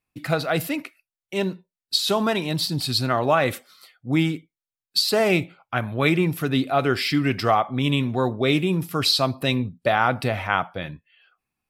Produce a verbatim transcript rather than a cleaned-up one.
because I think in so many instances in our life, we say, I'm waiting for the other shoe to drop, meaning we're waiting for something bad to happen.